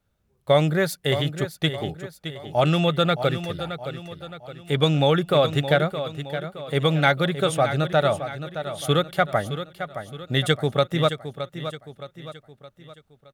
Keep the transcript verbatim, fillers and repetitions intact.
କଂଗ୍ରେସ ଏହି ଚୁକ୍ତିକୁ ଅନୁମୋଦନ କରିଥିଲା ଏବଂ ମୌଳିକ ଅଧିକାର ଏବଂ ନାଗରିକ ସ୍ୱାଧୀନତାର ସୁରକ୍ଷା ପାଇଁ ନିଜକୁ ପ୍ରତିବଦ୍ଧ